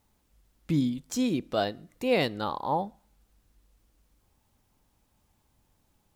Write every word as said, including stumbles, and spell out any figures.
笔记本电脑